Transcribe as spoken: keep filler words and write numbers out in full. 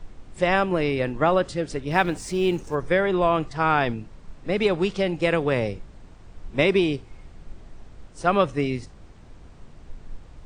family and relatives that you haven't seen for a very long time, maybe a weekend getaway, maybe some of these